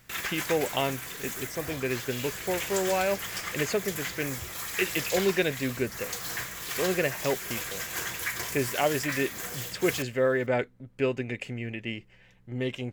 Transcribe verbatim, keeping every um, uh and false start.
people on, it, it's something that has been looked for for a while, and it's something that's been, it, it's only going to do good things. It's only going to help people. Because obviously the Twitch is very about building a community, making